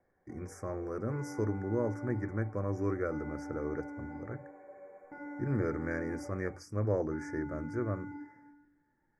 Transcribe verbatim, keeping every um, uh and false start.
insanların sorumluluğu altına girmek bana zor geldi mesela öğretmen olarak. Bilmiyorum yani insan yapısına bağlı bir şey bence. Ben